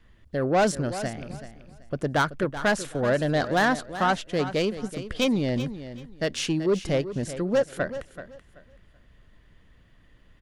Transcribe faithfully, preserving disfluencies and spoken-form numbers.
There was no saying, but the doctor pressed for it, and at last Crossjay gave his opinion that she would take Mister Whitford.